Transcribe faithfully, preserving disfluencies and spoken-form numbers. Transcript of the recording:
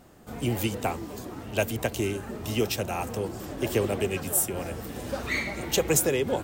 in vita, la vita che Dio ci ha dato e che è una benedizione. Ci appresteremo